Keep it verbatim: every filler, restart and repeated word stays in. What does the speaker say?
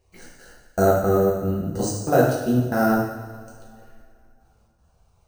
pozwalać mi na